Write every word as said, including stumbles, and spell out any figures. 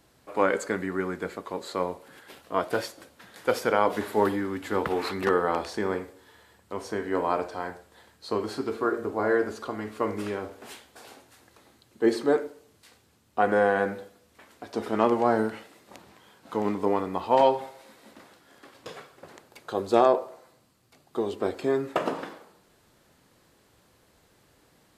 but it's going to be really difficult. So uh, test test it out before you drill holes in your uh, ceiling. It'll save you a lot of time. So this is the first, the wire that's coming from the uh, basement, and then I took another wire going to the one in the hall. Comes out, goes back in.